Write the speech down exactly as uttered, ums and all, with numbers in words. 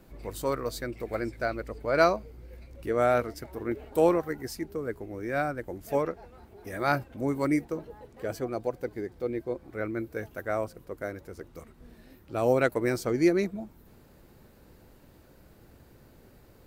por sobre los ciento cuarenta metros cuadrados, que va a reunir todos los requisitos de comodidad, de confort y además muy bonito, que va a ser un aporte arquitectónico realmente destacado, ¿cierto?, acá en este sector. La obra comienza hoy día mismo.